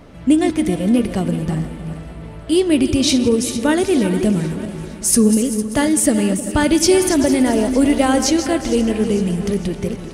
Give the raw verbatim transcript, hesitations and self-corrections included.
നിങ്ങൾക്ക് തിരഞ്ഞെടുക്കാവുന്നതാണ്. ഈ meditation course വളരെ ലളിതമാണ്. സൂമിൽ തത്സമയം പരിചയസമ്പന്നനായ ഒരു രാജയോഗ ട്രെയിനറുടെ നേതൃത്വത്തിൽ